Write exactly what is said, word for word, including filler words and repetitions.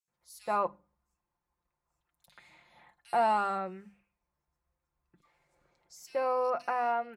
So, um, so um,